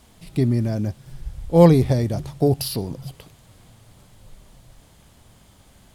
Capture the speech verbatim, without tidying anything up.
oli heidät kutsunut.